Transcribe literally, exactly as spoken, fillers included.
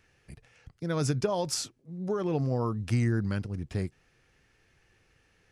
You know, as adults, we're a little more geared mentally to take